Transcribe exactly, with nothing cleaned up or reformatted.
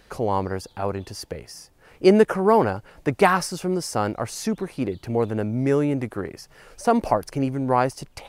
kilometers out into space. In the corona, the gases from the sun are superheated to more than a million degrees. Some parts can even rise to